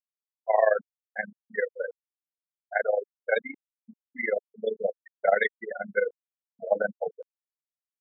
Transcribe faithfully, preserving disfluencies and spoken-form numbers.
are and fearless. Adult studies history of philosophy directly under Wallenhoven.